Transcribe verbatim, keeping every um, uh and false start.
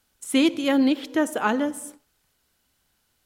Seht ihr nicht das alles?